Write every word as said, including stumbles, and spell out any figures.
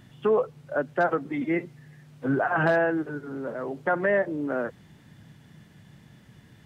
سوء التربية الأهل، وكمان